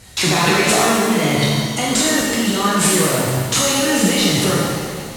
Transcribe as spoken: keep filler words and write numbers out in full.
Batteries are limited. Enter Beyond Zero. Toyota's vision for